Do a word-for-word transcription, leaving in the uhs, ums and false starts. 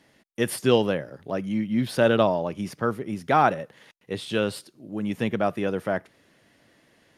it's still there. Like you, you said it all. Like he's perfect. He's got it. It's just when you think about the other factors